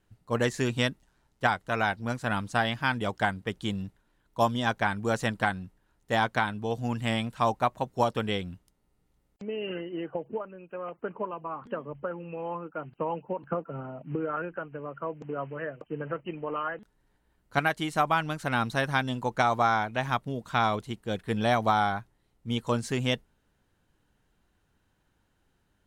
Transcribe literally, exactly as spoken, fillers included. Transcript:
ก็ได้ซื้อเฮ็ดจากตลาดเมืองสนามไซห้านเดียวกันไปกินก็มีอาการเบื่อเช่นกันแต่อาการบ่รุนแรงเท่ากับครอบครัวตนเองมีอีกครอบครัวนึงแต่ว่าเป็นคนละบ้านเจ้าก็ไปโรงหมอคือกันสองคนเขาก็เบื่อคือกันแต่ว่าเขาเบื่อบ่แห้งกินนั้นเขากินบ่หลายขณะที่ชาวบ้านเมืองสนามไซทานนึงก็กล่าวว่าได้รับรู้ข่าวที่เกิดขึ้นแล้วว่ามีคนซื้อเฮ็ด